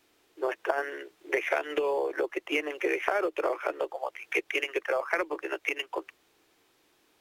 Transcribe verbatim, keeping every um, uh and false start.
no están dejando lo que tienen que dejar o trabajando como que tienen que trabajar porque no tienen